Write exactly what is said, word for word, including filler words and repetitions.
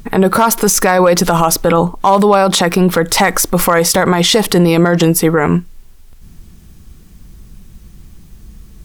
and across the skyway to the hospital, all the while checking for texts before I start my shift in the emergency room.